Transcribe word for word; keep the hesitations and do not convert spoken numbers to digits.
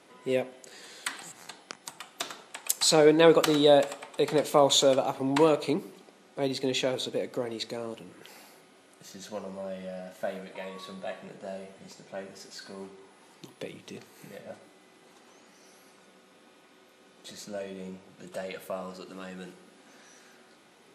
Yeah. So now we've got the uh, Ethernet file server up and working. Aidy's going to show us a bit of Granny's Garden. This is one of my uh, favourite games from back in the day. I used to play this at school. I bet you did. Yeah. Just loading the data files at the moment.